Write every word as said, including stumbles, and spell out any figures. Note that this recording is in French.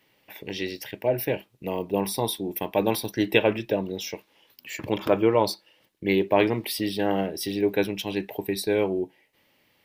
j'hésiterai pas à le faire. Dans, dans le sens où, enfin, pas dans le sens littéral du terme, bien sûr. Je suis contre la violence. Mais par exemple, si j'ai un- si j'ai l'occasion de changer de professeur ou